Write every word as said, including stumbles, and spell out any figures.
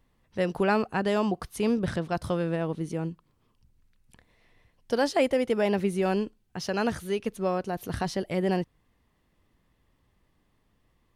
והם כולם עד היום מוקצים בחברת חובבי האירוויזיון. תודה שהייתם איתי באינוויזיון, השנה נחזיק אצבעות להצלחה של עדן.